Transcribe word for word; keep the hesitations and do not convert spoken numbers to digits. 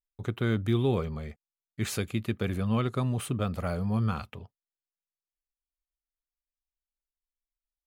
mokytojo bylojimai išsakyti per vienuolika mūsų bendravimo metų.